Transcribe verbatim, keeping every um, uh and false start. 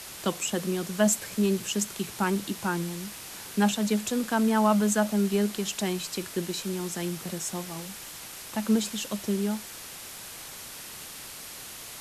To przedmiot westchnień wszystkich pań i panien. Nasza dziewczynka miałaby zatem wielkie szczęście, gdyby się nią zainteresował. Tak myślisz, Otylio?